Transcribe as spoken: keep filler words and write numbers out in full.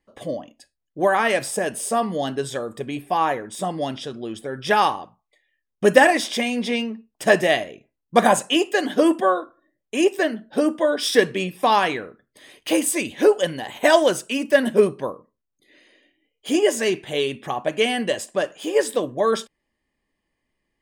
point where I have said someone deserved to be fired, someone should lose their job. But that is changing today because Ethan Hooper, Ethan Hooper should be fired. K C, who in the hell is Ethan Hooper? He is a paid propagandist, but he is the worst